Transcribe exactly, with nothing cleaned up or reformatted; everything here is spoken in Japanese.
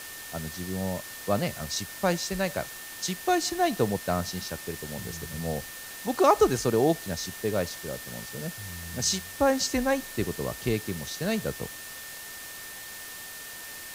あの自分はねあの失敗してないから失敗してないと思って安心しちゃってると思うんですけども、僕は後でそれ大きなしっぺ返しだと思うんですよね。失敗してないっていうことは経験もしてないんだと。